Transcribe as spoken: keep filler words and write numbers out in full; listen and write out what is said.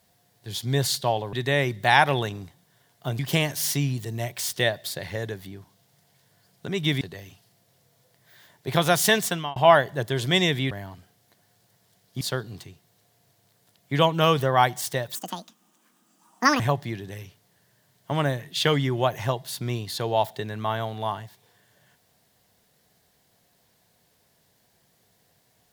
There's mist all over today, battling, and you can't see the next steps ahead of you. Let me give you today. Because I sense in my heart that there's many of you around. You certainty. You don't know the right steps to take. I want to help you today. I want to show you what helps me so often in my own life.